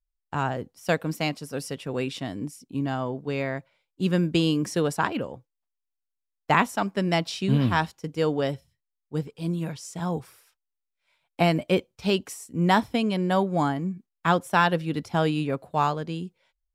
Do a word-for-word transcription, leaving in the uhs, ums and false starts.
uh, circumstances or situations, you know, where even being suicidal, that's something that you mm. have to deal with within yourself. And it takes nothing and no one outside of you to tell you your quality,